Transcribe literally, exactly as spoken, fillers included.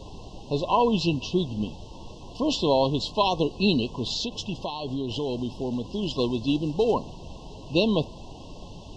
has always intrigued me. First of all, his father Enoch was sixty-five years old before Methuselah was even born. Then